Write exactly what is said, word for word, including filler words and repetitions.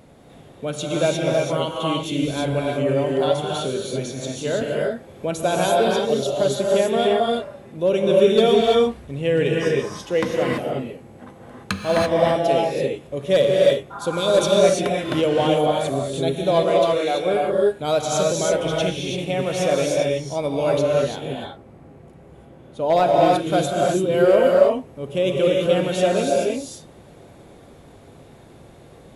Once you do that, it's going to prompt you to add one of your own passwords, so it's nice and secure. Once that happens, I'll just press the camera, loading the video, and here it is, straight from you. How long will that take? Okay, so now let's connect it via Wi-Fi. So we've connected already to our network. Now that's a simple matter of just changing the camera setting on the Lawrence app. So all I have to do is press the blue arrow, okay, go to camera settings.